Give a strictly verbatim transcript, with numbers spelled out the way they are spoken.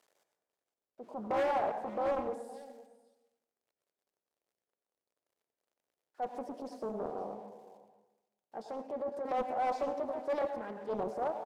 كوباية كوباية ونص. حطيتي كيس سكر اه عشان كده طلعت اه عشان كده طلعت معجنة صح؟